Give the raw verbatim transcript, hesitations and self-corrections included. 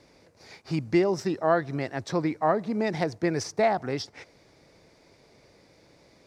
He builds the argument until the argument has been established.